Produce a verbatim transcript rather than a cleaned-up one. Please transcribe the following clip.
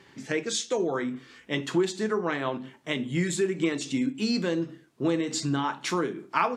take a story and twist it around and use it against you, even when it's not true. I